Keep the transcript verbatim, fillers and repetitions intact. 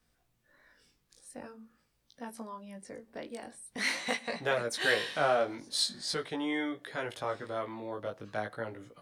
So that's a long answer, but yes. No, that's great. Um, so can you kind of talk about more about the background of